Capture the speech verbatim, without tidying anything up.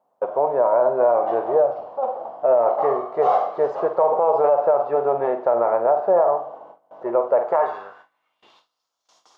Il n'y a rien à dire. Alors, qu'est-ce que tu en penses de l'affaire Dieudonné? Tu n'en as rien à faire. Hein. Tu es dans ta cage.